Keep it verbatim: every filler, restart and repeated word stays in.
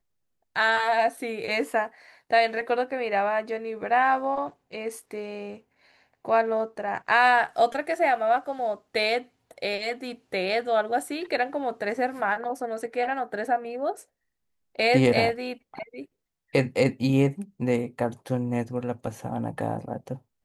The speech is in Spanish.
Ah, sí, esa. También recuerdo que miraba a Johnny Bravo, este, ¿cuál otra? Ah, otra que se llamaba como Ted, Ed y Ted o algo así, que eran como tres hermanos o no sé qué eran, o tres amigos. Sí, Ed, era Eddie, Teddy. Ed, Ed y Ed de Cartoon Network la pasaban a cada rato.